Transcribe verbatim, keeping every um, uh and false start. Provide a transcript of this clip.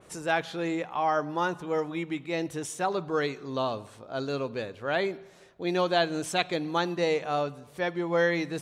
This is actually our month where we begin to celebrate love a little bit, right? We know that in the second Monday of February, this